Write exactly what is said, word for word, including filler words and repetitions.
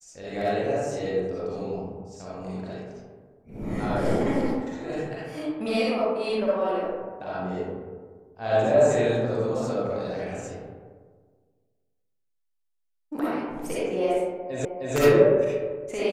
Se galera cierto, Tumo. Son muy calientes. A ver. Miego y propóleo. También. Allá cierto, Tumo solo por la gracia. Bueno, sí, sí es. ¿En serio? Sí.